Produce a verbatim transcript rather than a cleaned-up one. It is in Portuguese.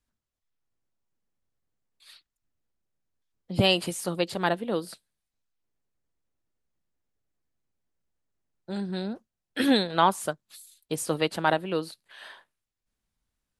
Gente, esse sorvete é maravilhoso. Uhum. Nossa, esse sorvete é maravilhoso.